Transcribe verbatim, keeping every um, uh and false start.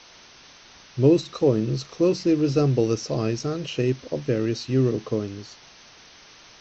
Most coins closely resemble the size and shape of various euro coins.